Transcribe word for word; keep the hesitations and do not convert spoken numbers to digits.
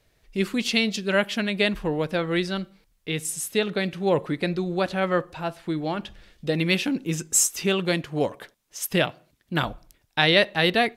If we change direction again for whatever reason, it's still going to work. We can do whatever path we want. The animation is still going to work. Still. Now, I, I,